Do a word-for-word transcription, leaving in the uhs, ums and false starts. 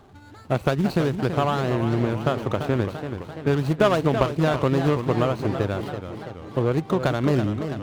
Hasta allí se desplazaba en numerosas ocasiones. Les visitaba y compartía con ellos jornadas enteras. Odorico Caramelli